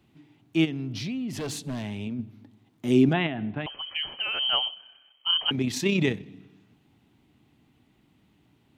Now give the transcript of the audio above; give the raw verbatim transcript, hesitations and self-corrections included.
In Jesus' name, amen. Thank you. Be seated.